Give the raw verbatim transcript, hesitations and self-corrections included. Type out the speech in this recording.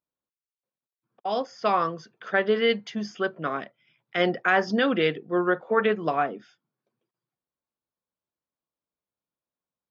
All songs credited to Slipknot, and as noted, were recorded live.